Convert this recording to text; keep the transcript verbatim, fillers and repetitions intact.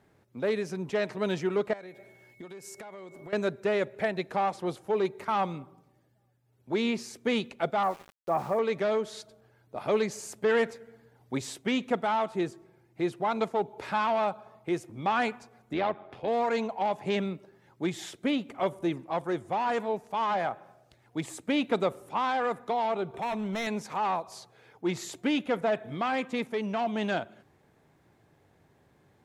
Ladies and gentlemen, as you look at it, you'll discover when the day of Pentecost was fully come, we speak about the Holy Ghost, the Holy Spirit. We speak about his, his wonderful power, his might, the outpouring of him. We speak of the of revival fire. We speak of the fire of God upon men's hearts. We speak of that mighty phenomena